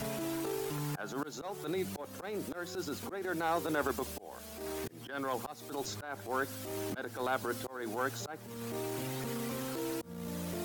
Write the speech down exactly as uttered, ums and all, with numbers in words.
As a result, the need for trained nurses is greater now than ever before. In general hospital staff work, medical laboratory work, psych...